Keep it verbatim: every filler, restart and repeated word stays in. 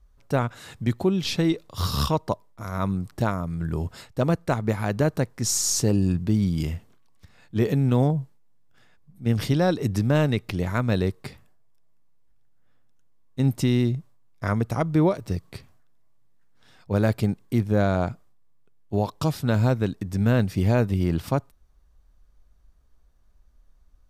بكل شيء خطأ عم تعمله، تمتع بعاداتك السلبية، لأنه من خلال إدمانك لعملك أنت عم تعبي وقتك. ولكن إذا وقفنا هذا الإدمان في هذه الفترة